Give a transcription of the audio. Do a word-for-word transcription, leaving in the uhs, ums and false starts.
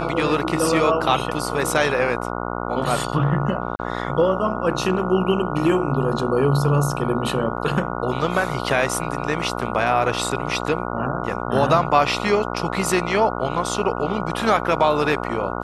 videoları kesiyor, karpuz şey. vesaire evet. Onlar. O adam açığını bulduğunu biliyor mudur acaba? Yoksa rastgele mi şey yaptı? Onun ben hikayesini dinlemiştim. Bayağı araştırmıştım. Yani o adam başlıyor, çok izleniyor. Ondan sonra onun bütün akrabaları yapıyor.